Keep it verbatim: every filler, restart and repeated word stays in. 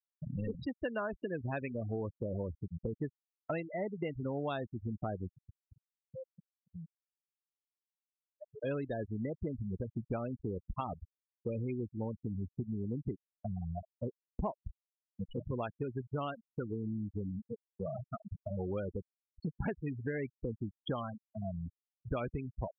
Yeah. It's just the notion of having a horse or a horse because, I mean, Andy Denton always was in favour. Early days, we met Denton was actually going to a pub where he was launching his Sydney Olympic uh, pop. People like, there was a giant syringe and, well, I can't say a word, but it's basically a very expensive giant um, doping pop.